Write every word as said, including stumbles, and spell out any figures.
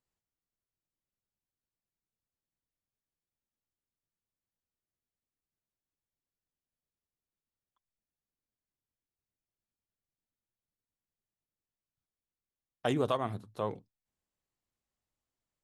ايوه طبعا هتتطور.